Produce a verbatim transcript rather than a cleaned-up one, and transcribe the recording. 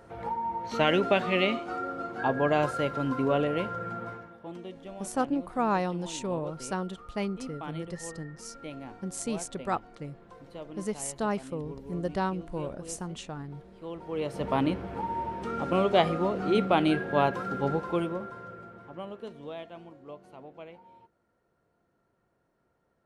A sudden cry on the shore sounded plaintive in the distance and ceased abruptly, as if stifled in the downpour of sunshine.